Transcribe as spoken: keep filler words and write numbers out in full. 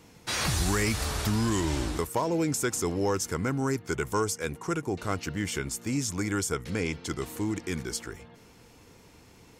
Breakthrough. The following six awards commemorate the diverse and critical contributions these leaders have made to the food industry.